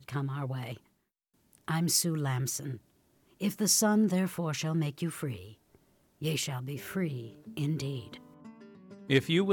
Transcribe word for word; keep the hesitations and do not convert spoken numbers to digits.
come our way. I'm Sue Lamson. If the Son therefore shall make you free, ye shall be free indeed. If you